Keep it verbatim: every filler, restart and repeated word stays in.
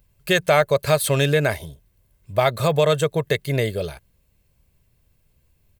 ଲୋକେ ତା' କଥା ଶୁଣିଲେ ନାହିଁ, ବାଘ ବରଜକୁ ଟେକି ନେଇଗଲା ।